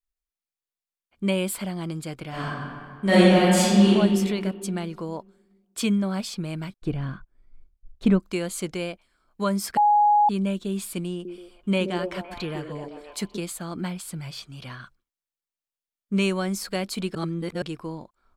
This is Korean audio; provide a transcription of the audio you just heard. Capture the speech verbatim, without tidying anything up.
내 사랑하는 자들아, 너희가 친히 원수를 갚지 말고 진노하심에 맡기라. 기록되었으되 원수가 내게 있으니 내가 갚으리라고 주께서 말씀하시니라. 내 원수가 줄이가 없느니고